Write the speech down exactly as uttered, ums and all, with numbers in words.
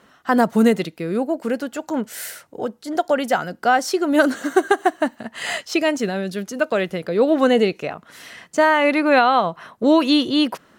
하나 보내드릴게요. 요거 그래도 조금 어, 찐덕거리지 않을까? 식으면 시간 지나면 좀 찐덕거릴 테니까 요거 보내드릴게요. 자, 그리고요. 오이이구